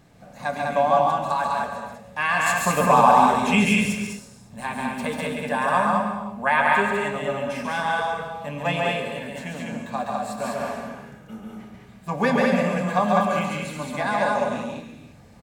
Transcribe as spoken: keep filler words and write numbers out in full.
having gone to Pilate, asked for the body of Jesus, and having taken it down, wrapped it in a linen shroud, and laid it in a tomb cut in stone. The women who had come with Jesus from Galilee